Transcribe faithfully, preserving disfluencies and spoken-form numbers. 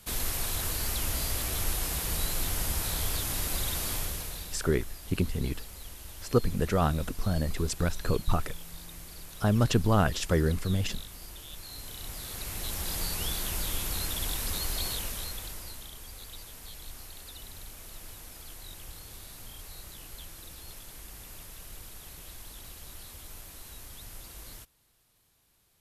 Scrape, he continued, slipping the drawing of the plan into his breastcoat pocket. I'm much obliged for your information.